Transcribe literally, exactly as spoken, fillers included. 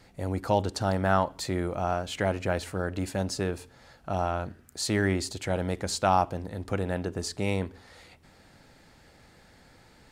and we called a timeout to uh, strategize for our defensive uh, series to try to make a stop and, and put an end to this game.